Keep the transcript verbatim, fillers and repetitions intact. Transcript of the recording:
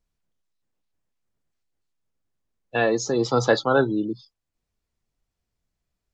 É isso aí, são as sete maravilhas.